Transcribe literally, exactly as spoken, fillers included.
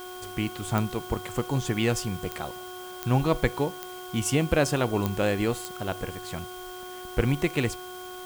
Espíritu Santo porque fue concebida sin pecado. Nunca pecó y siempre hace la voluntad de Dios a la perfección. Permite que el Espíritu